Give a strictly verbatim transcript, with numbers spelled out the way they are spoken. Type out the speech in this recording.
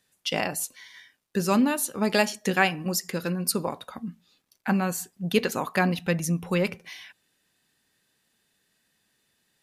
Jazz. Besonders, weil gleich drei Musikerinnen zu Wort kommen. Anders geht es auch gar nicht bei diesem Projekt.